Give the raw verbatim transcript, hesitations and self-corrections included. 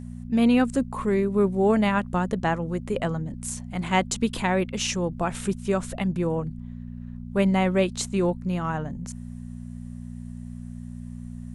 Many of the crew were worn out by the battle with the elements and had to be carried ashore by Frithjof and Bjorn when they reached the Orkney Islands.